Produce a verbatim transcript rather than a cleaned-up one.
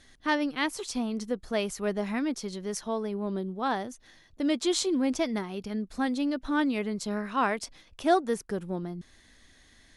Having ascertained the place where the hermitage of this holy woman was, the magician went at night, and plunging a poniard into her heart, killed this good woman.